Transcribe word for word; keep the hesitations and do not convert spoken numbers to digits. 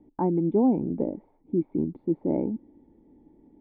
"I'm enjoying this," he seemed to say.